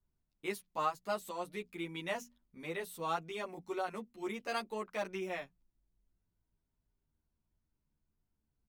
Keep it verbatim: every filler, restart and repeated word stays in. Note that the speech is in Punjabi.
ਇਸ ਪਾਸਤਾ ਸਾਸ ਦੀ ਕ੍ਰੀਮੀਨੈੱਸ ਮੇਰੇ ਸੁਆਦ ਦੀਆਂ ਮੁਕੁਲਾਂ ਨੂੰ ਪੂਰੀ ਤਰ੍ਹਾਂ ਕੋਟ ਕਰਦੀ ਹੈ।